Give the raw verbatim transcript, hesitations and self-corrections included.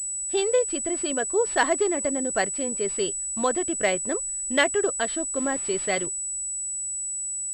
హిందీ చిత్రసీమకు సహజ నటనను పరిచయం చేసే మొదటి ప్రయత్నం నటుడు అశోక్ కుమార్ చేశారు.